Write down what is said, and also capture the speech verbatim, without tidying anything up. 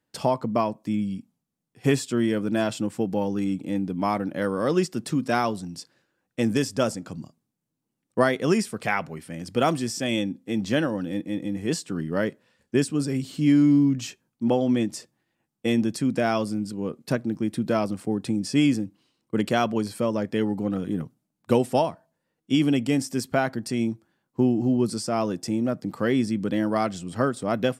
talk about the history of the National Football League in the modern era, or at least the two thousands, and this doesn't come up, right? At least for Cowboy fans. But I'm just saying in general, in, in, in history, right? This was a huge moment in the two thousands, well, technically two thousand fourteen season, where the Cowboys felt like they were going to, you know, go far, even against this Packer team who who was a solid team. Nothing crazy, but Aaron Rodgers was hurt, so I definitely